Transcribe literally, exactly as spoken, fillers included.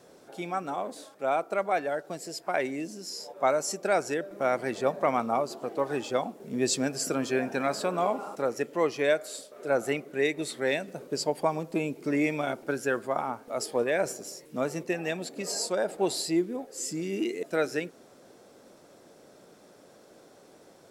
aqui em Manaus para trabalhar com esses países, para se trazer para a região, para Manaus, para toda a região, investimento estrangeiro e internacional, trazer projetos, trazer empregos, renda. O pessoal fala muito em clima, preservar as florestas. Nós entendemos que isso só é possível se trazer